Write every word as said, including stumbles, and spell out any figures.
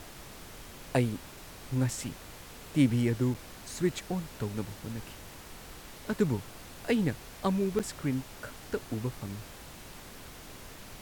ꯑꯩ ꯉꯁꯤ T V ꯑꯗꯨ ꯁ꯭ꯋꯤꯆ ꯑꯣꯟ ꯇꯧꯅꯕ ꯍꯣꯠꯅꯈꯤ, ꯑꯗꯨꯕꯨ ꯑꯩꯅ ꯑꯃꯨꯕ ꯁ꯭ꯀ꯭ꯔꯤꯟ ꯈꯛꯇ ꯎꯕ ꯐꯪꯉꯤ꯫